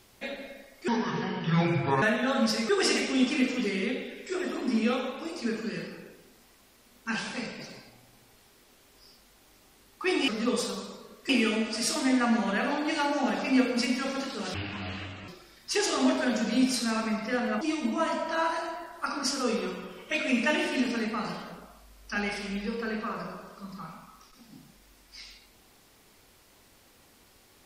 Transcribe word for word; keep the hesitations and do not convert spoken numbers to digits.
Años dice, io questi che punitivi il potere, io vedo un Dio, punitivi il potere. Perfetto. Quindi è odioso. Io, se sono nell'amore, avrò un Dio d'amore, quindi io mi sentirò protettore. Se io sono molto nel giudizio, nella lamentela, nella... Dio uguale tale a come sarò io. E quindi tale figlio, tale padre. Tale figlio, tale padre.